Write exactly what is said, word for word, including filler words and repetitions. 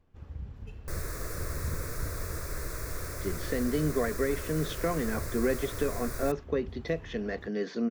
Sending vibrations strong enough to register on earthquake detection mechanism